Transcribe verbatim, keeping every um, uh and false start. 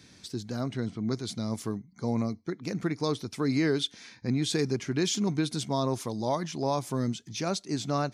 This downturn's been with us now for going on, getting pretty close to three years. And you say the traditional business model for large law firms just is not